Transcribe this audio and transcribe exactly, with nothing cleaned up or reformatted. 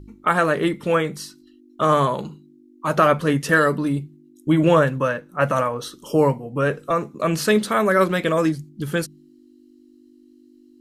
I had like eight points. Um, I thought I played terribly. We won, but I thought I was horrible. But on, on the same time, like I was making all these defensive